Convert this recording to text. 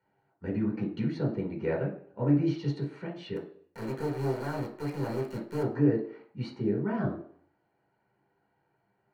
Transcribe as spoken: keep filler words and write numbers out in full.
Maybe we could do something together. Or maybe it's just a friendship. And because you're around the person that makes you feel good, you stay around.